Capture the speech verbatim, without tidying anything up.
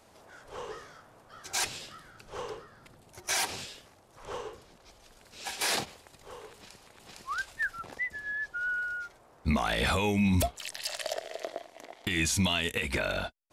My home is my Egger.